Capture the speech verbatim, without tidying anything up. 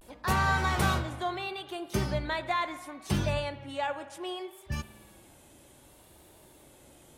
Uh, my mom is Dominican, Cuban, my dad is from Chile and P R, which means